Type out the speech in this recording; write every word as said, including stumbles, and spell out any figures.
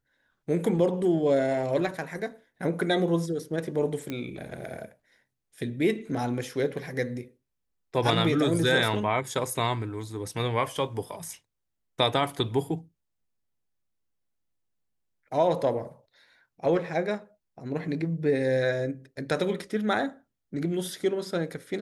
ممكن برضو آه، اقول لك على حاجه، احنا ممكن نعمل رز بسمتي برضو في ال- آه، في البيت مع المشويات والحاجات دي. طب عارف هنعمله بيتعمل ازاي؟ ازاي انا ما اصلا؟ بعرفش اصلا اعمل رز، بس ما بعرفش اطبخ اصلا. انت هتعرف تطبخه؟ اه طبعا. اول حاجه هنروح نجيب، آه، انت أنت هتاكل كتير معايا، نجيب نص كيلو مثلا يكفينا.